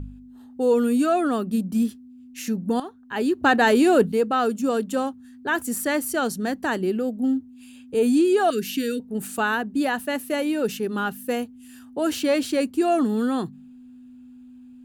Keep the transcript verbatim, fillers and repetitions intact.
Oòrùn yóò ràn gidi, ṣùgbọ́n àyípadà yóò dé bá ojú ọjọ́ láti Celsius mẹ́tàlélógún. Èyí yóò ṣe okùnfà bí afẹ́fẹ́ yóò ṣe máa fẹ́. Ó ṣeé ṣe kí oòrùn ràn